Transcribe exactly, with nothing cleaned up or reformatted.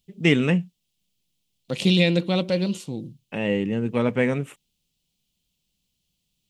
dele, né? Porque ele anda com ela pegando fogo. É, ele anda com ela pegando fogo.